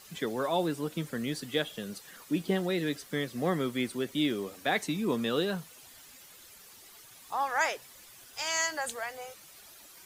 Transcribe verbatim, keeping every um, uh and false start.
We're always looking for new suggestions. We can't wait to experience more movies with you. Back to you, Amelia. All right. And as we're ending,